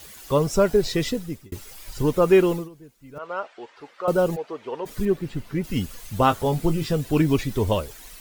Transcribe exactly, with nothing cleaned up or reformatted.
কনসার্টের শেষের দিকে শ্রোতাদের অনুরোধে তিরানা ও থুক্কাদার মতো জনপ্রিয় কিছু কৃতি বা কম্পোজিশন পরিবেশিত হয়।